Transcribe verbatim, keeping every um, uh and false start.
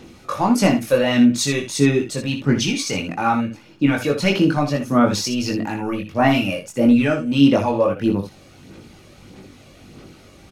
content for them to to to be producing. Um, you know, if you're taking content from overseas and, and replaying it, then you don't need a whole lot of people